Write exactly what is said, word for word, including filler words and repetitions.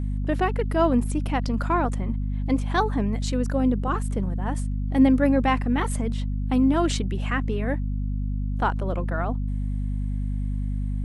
But if I could go and see Captain Carlton and tell him that she was going to Boston with us, and then bring her back a message, I know she'd be happier," thought the little girl.